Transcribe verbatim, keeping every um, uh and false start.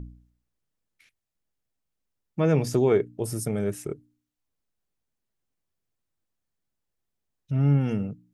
まあでもすごいおすすめです。うん。